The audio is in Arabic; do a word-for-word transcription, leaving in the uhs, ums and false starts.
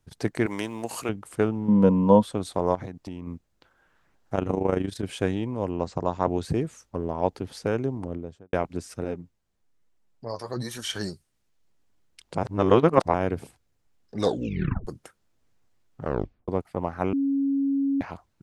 تفتكر مين مخرج فيلم الناصر صلاح الدين؟ هل هو يوسف شاهين ولا صلاح أبو سيف ولا عاطف سالم ولا شادي عبد السلام؟ اعتقد يوسف شاهين. احنا لو ده عارف. لا. حضرتك في محل